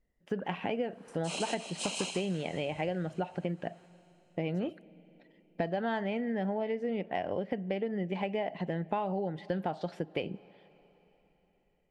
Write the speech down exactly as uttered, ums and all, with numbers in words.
تبقى حاجة في مصلحة الشخص التاني، يعني هي حاجة لمصلحتك انت، صح. فاهمني؟ فده معناه ان هو لازم يبقى واخد باله ان دي حاجة هتنفعه هو، مش هتنفع الشخص التاني.